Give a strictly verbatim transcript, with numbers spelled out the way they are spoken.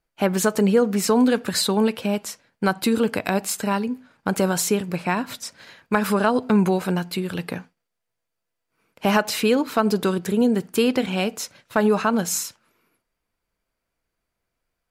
Hij bezat een heel bijzondere persoonlijkheid, natuurlijke uitstraling, want hij was zeer begaafd, maar vooral een bovennatuurlijke. Hij had veel van de doordringende tederheid van Johannes.